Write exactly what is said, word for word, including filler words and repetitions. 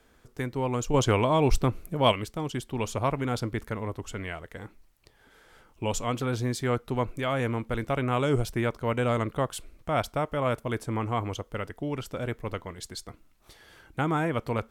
Tein tuolloin suosiolla alusta, ja valmista on siis tulossa harvinaisen pitkän odotuksen jälkeen. Los Angelesiin sijoittuva ja aiemman pelin tarinaa löyhästi jatkava Dead Island kaksi päästää pelaajat valitsemaan hahmonsa peräti kuudesta eri protagonistista. Nämä eivät ole